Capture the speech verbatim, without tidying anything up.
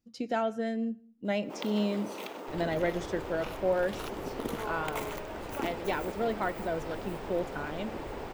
two thousand nineteen, and then I registered for a course. Um, and yeah, it was really hard because I was working full time.